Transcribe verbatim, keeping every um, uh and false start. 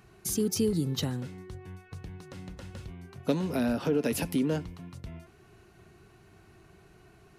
燒焦現象。咁誒、呃，去到第七點咧，